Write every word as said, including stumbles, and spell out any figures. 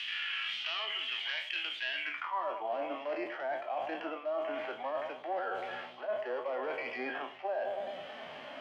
Thousands of wrecked and abandoned cars line the muddy track up into the mountains that mark the border, left there by refugees who fled.